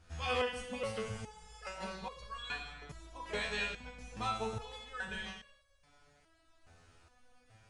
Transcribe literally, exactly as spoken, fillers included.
By the way, it's supposed to. I'm supposed to rhyme. Okay then. My